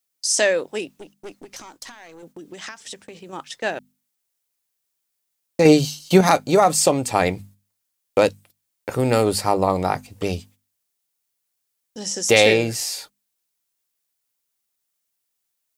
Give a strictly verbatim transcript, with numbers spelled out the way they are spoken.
So we, we, we, we can't tarry. We, we have to pretty much go. Hey, you have you have some time, but who knows how long that could be. This is days.